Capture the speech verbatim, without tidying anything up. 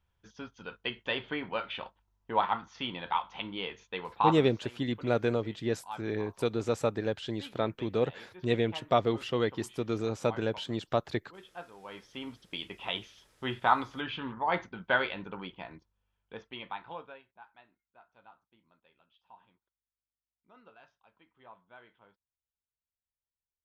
to the Big Day Free Workshop, who I haven't seen in about ten years. They were part no nie wiem, czy Filip Mladenowicz jest co do zasady lepszy niż Fran Tudor. Nie wiem, czy Paweł Wszołek jest co do zasady lepszy niż Patryk. Which as always seems to be the case. We found the solution right at the very end of the weekend. This being a bank holiday, that meant that turned out to be Monday lunchtime. Nonetheless, I think we are very close.